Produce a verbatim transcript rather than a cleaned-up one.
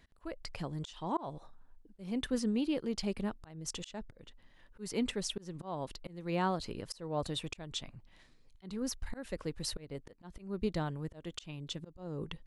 quit Kellynch Hall. The hint was immediately taken up by Mister Shepherd, whose interest was involved in the reality of Sir Walter's retrenching, and who was perfectly persuaded that nothing would be done without a change of abode.